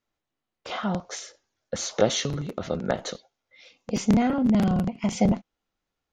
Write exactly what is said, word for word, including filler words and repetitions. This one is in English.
Calx, especially of a metal, is now known as an